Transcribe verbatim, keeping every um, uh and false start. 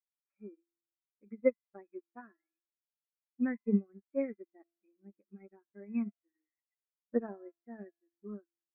Kate exists by his side. Mercy Morn stares at that thing like it might offer answers, but all it does is look.